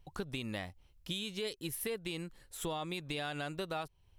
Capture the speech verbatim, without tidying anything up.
मुक्ख दिन ऐ की जे इस्सै दिन स्वामी दयानंद दा